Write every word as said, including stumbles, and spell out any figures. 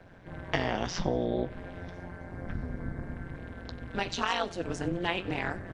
Asshole. My childhood was a nightmare.